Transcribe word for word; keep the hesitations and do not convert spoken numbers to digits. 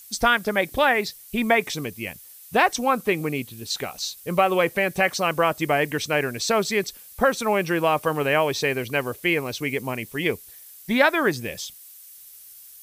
it's time to make plays, he makes them at the end. That's one thing we need to discuss. And by the way, Fan Text Line brought to you by Edgar Snyder and Associates, personal injury law firm where they always say there's never a fee unless we get money for you. The other is this.